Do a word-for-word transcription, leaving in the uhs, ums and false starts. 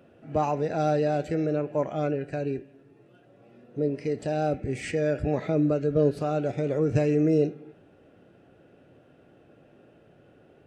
بعض آيات من القرآن الكريم من كتاب الشيخ محمد بن صالح العثيمين